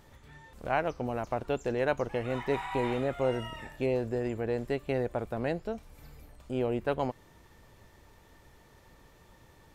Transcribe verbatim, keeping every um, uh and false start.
Claro, como la parte hotelera, porque hay gente que viene por, que de diferentes que departamentos y ahorita como